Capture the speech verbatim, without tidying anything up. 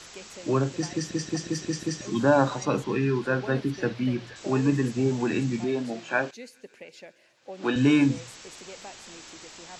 وركزت تست تست تست تست تست وده خصائصه ايه وده ازاي تكسب بيه والميدل جيم والاند جيم ومش عارف واللين.